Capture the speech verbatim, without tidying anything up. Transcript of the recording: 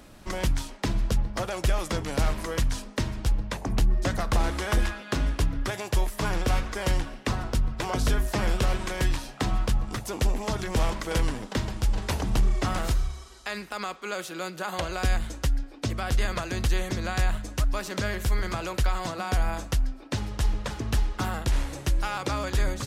All them girls, they been average. Check out my day. They can go friend like them. My shit friend like lady. It's a holy man pay me. Anytime I pull up, she don't drown on liar. If I dare, my lunge, me liar. But she bury for me, my long car on liar. Ah, ah, about you.